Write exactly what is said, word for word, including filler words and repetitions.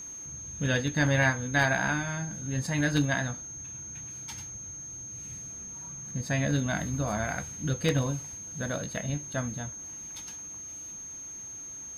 Bây giờ chiếc camera của chúng ta đã, đèn xanh đã dừng lại rồi. Đèn xanh đã dừng lại, chứng tỏ đã được kết nối. Ra đợi chạy hết một trăm phần trăm.